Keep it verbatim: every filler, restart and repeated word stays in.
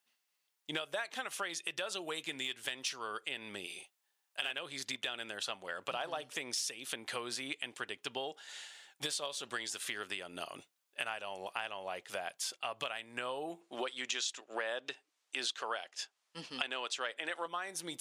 You know, that kind of phrase, it does awaken the adventurer in me. And I know he's deep down in there somewhere, but mm-hmm. I like things safe and cozy and predictable. This also brings the fear of the unknown. And I don't I don't like that. Uh, but I know what you just read is correct. Mm-hmm. I know it's right. And it reminds me,